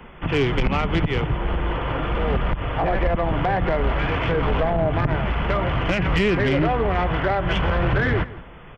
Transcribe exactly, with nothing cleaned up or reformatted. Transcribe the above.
Too, in live video. I like that on the back of it. It says it's all mine. That's good, man. Another one I was driving for a dude.